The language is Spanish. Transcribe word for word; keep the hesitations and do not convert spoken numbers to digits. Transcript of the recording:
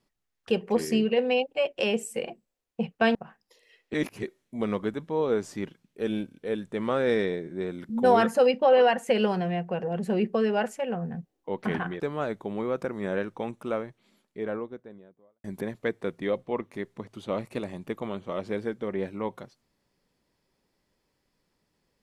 que Ok. posiblemente ese español. Es que, bueno, ¿qué te puedo decir? El, el tema de, del cómo No, iba, arzobispo de Barcelona, me acuerdo, arzobispo de Barcelona. ok, mira, el Ajá. tema de cómo iba a terminar el cónclave era algo que tenía toda la gente en expectativa porque, pues tú sabes que la gente comenzó a hacerse teorías locas.